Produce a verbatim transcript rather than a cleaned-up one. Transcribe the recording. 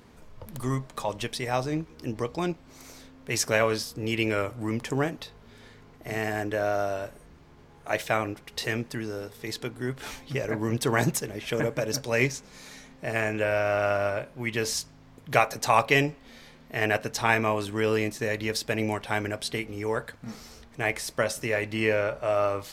group called Gypsy Housing in Brooklyn. Basically, I was needing a room to rent, and uh, I found Tim through the Facebook group. He had a room to rent, and I showed up at his place, and uh, we just got to talking. And at the time, I was really into the idea of spending more time in upstate New York. Mm. And I expressed the idea of